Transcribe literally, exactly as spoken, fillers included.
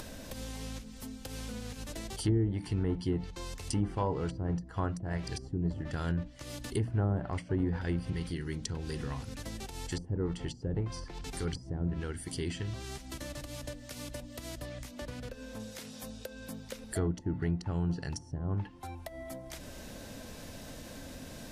Here you can make it default or assigned to contact as soon as you're done. If not, I'll show you how you can make it a ringtone later on. Just head over to your settings, go to sound and notification, go to ringtones and sound,